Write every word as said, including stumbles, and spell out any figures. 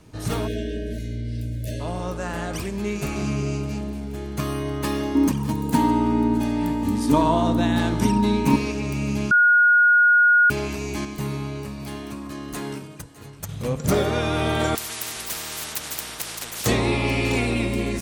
All that we need is all that we need. A